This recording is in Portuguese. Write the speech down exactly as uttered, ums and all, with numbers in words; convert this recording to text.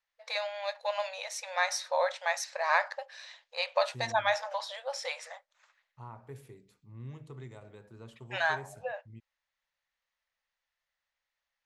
ter uma economia assim mais forte, mais fraca, e aí pode pesar Sim. mais no bolso de vocês, né? Ah, perfeito. Muito obrigado, Beatriz. Acho que eu vou querer sim. Nada.